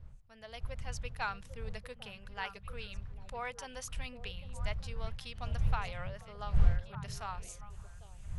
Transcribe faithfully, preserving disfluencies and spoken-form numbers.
When the liquid has become, through the cooking, like a cream, pour it on the string beans that you will keep on the fire a little longer with the sauce.